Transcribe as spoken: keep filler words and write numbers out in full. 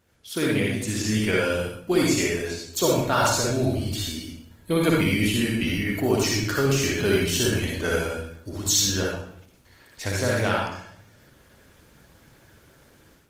睡眠一直是一个未解的重大生物谜题。用一个比喻去比喻过去科学对于睡眠的无知啊。想象一下，